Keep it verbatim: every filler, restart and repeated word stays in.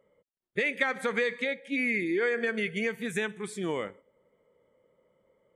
Vem cá para você ver o que, que eu e a minha amiguinha fizemos para o senhor.